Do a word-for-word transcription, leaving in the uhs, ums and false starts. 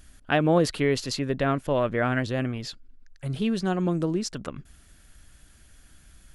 I am always curious to see the downfall of your honor's enemies, and he was not among the least of them.